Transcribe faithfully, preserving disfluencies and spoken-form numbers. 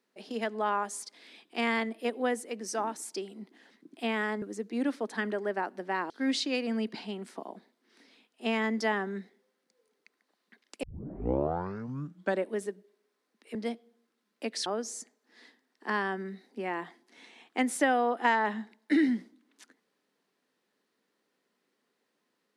he had lost, and it was exhausting. And it was a beautiful time to live out the vow. Excruciatingly painful. And, um, it, but it was a, it, um, yeah. And so, uh,